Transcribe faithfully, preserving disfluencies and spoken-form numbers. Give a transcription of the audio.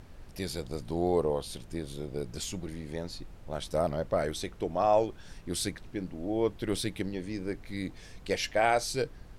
certeza da dor ou a certeza da, da sobrevivência, lá está, não é? Pá, eu sei que estou mal, eu sei que dependo do outro, eu sei que a minha vida que, que é escassa,